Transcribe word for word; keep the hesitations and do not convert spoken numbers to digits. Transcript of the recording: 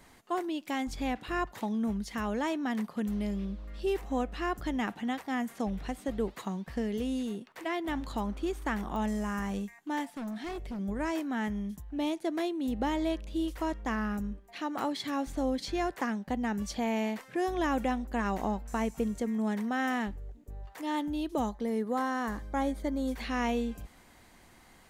ก็มีการแชร์ภาพของหนุ่มชาวไร่มันคนหนึ่งที่โพสต์ภาพขณะพนักงานส่งพัสดุของเคอรี่ได้นำของที่สั่งออนไลน์มาส่งให้ถึงไร่มันแม้จะไม่มีบ้านเลขที่ก็ตามทำเอาชาวโซเชียลต่างกระหน่ำแชร์เรื่องราวดังกล่าวออกไปเป็นจำนวนมากงานนี้บอกเลยว่าไปรษณีย์ไทย